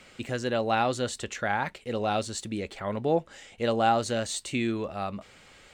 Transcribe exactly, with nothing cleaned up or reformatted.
because it allows us to track, it allows us to be accountable, it allows us to um,